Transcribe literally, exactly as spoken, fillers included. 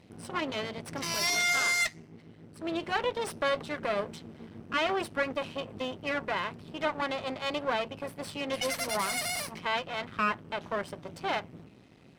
so I know that it's completely hot. So when you go to disbud your goat, I always bring the the ear back. You don't want it in any way because this unit is warm, okay, and hot, of course, at the tip.